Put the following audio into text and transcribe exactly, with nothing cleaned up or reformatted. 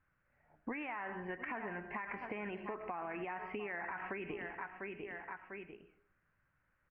Riaz is a cousin of Pakistani footballer Yasir Afridi. Afridi. Afridi.